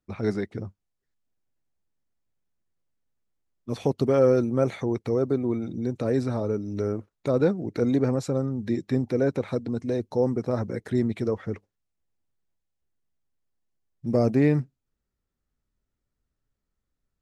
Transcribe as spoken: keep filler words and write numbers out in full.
حاجه زي كده. هتحط بقى الملح والتوابل واللي انت عايزها على البتاع ده، وتقلبها مثلا دقيقتين تلاتة لحد ما تلاقي القوام بتاعها بقى كريمي كده وحلو. بعدين